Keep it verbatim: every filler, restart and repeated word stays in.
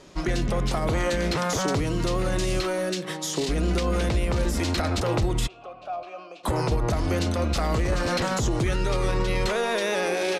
Viento está bien, subiendo de nivel, subiendo de nivel. Si tanto Gucci, mi combo también todo está bien, subiendo de nivel.